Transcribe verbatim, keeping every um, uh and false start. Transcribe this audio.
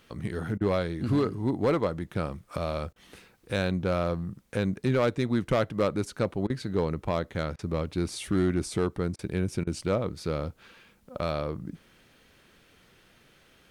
I'm here. Who do I? Mm-hmm. Who, who? What have I become? Uh, and um, and you know, I think we've talked about this a couple of weeks ago in a podcast about just shrewd as serpents and innocent as doves. Uh, uh,